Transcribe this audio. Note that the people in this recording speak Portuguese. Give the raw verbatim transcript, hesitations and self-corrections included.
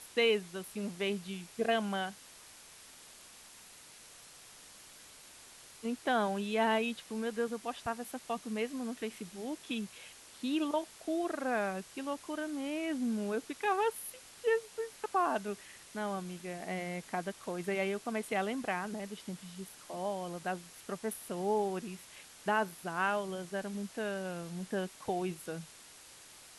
acesa, assim, um verde grama. Então, e aí, tipo, meu Deus, eu postava essa foto mesmo no Facebook. Que loucura! Que loucura mesmo! Eu ficava assim, Jesus amado. Não, amiga, é cada coisa. E aí eu comecei a lembrar, né, dos tempos de escola, das dos professores, das aulas, era muita, muita coisa.